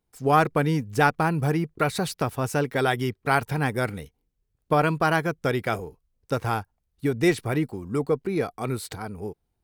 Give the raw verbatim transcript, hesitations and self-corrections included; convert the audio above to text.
फ्वार पनि जापानभरि प्रशस्त फसलका लागि प्रार्थना गर्ने परम्परागत तरिका हो तथा यो देशभरिको लोकप्रिय अनुष्ठान हो।